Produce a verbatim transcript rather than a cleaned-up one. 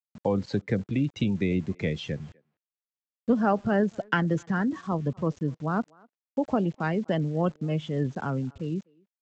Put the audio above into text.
also completing the education. To help us understand how the process works, who qualifies and what measures are in place,